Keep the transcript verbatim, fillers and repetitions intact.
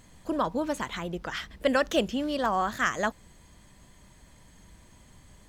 คุณหมอพูดภาษาไทยดีกว่าเป็นรถเข็นที่มีล้อค่ะแล้ว